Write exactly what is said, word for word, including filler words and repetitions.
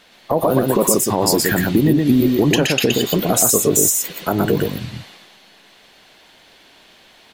Auch eine kurze Pause kann Binnen-I, Unterstrich und Asterisk anbringen.